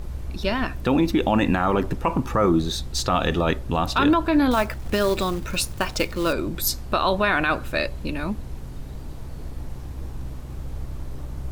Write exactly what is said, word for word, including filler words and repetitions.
Yeah. Don't we need to be on it now? Like, the proper pros started, like, last year. I'm not going to, like, build on prosthetic lobes, but I'll wear an outfit, you know?